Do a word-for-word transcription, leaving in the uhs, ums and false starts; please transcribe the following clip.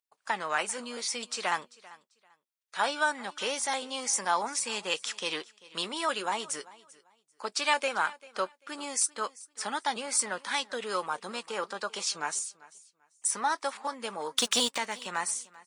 国家のワイズニュース一覧。台湾の経済ニュースが音声で聞ける、耳よりワイズ。こちらではトップニュースとその他ニュースのタイトルをまとめてお届けします。スマートフォンでもお聞きいただけます。